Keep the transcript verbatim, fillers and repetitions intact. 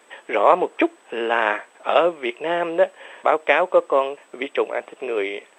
Rõ một chút là ở Việt Nam đó, báo cáo có con vi trùng ăn thịt người